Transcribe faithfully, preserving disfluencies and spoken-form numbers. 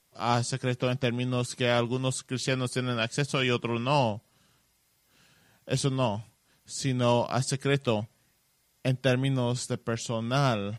a secreto en términos que algunos cristianos tienen acceso y otros no. Eso no, sino a secreto en términos de personal.